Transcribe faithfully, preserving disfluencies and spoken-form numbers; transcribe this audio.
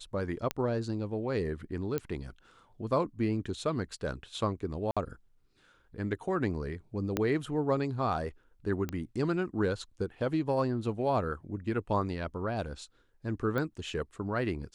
by the uprising of a wave in lifting it, without being to some extent sunk in the water. And accordingly, when the waves were running high, there would be imminent risk that heavy volumes of water would get upon the apparatus and prevent the ship from righting itself.